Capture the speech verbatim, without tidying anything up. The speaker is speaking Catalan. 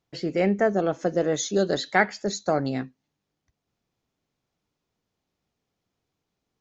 Presidenta de la Federació d'Escacs d'Estònia.